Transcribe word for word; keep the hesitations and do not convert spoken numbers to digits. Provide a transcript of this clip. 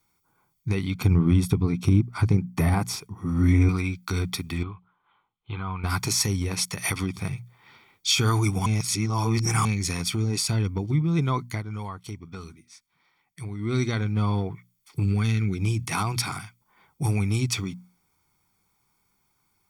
that you can reasonably keep, I think that's really good to do. You know, not to say yes to everything. Sure, we want to see always, you know, that's really excited, but we really know got to know our capabilities. And we really got to know when we need downtime, when we need to re-